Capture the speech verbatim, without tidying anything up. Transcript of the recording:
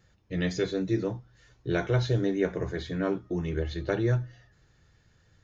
En este sentido, la clase media profesional universitaria